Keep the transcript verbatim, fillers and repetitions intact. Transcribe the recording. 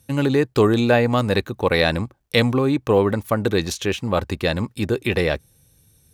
ങ്ങളിലെ തൊഴിലില്ലായ്മ നിരക്ക് കുറയാനും എംപ്ലോയീ പ്രൊവിഡന്റ് ഫണ്ട് രജിസ്ട്രേഷൻ വർധിക്കാനും ഇത് ഇടയാക്കി.